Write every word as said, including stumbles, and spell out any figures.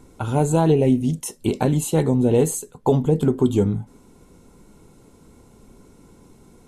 Rasa Leleivyte et Alicia González complètent le podium.